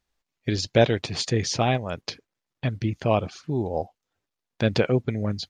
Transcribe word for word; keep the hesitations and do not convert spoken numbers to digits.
It is better to stay silent and be thought a fool, than to open one's